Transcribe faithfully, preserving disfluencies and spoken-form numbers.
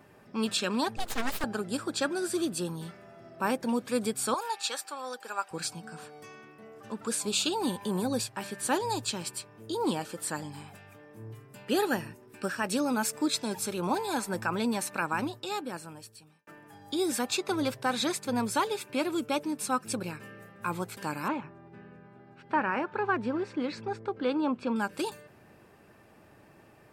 ничем не отличалась от других учебных заведений, поэтому традиционно чествовала первокурсников. У посвящения имелась официальная часть и неофициальная. Первая походила на скучную церемонию ознакомления с правами и обязанностями. Их зачитывали в торжественном зале в первую пятницу октября. А вот вторая... Вторая проводилась лишь с наступлением темноты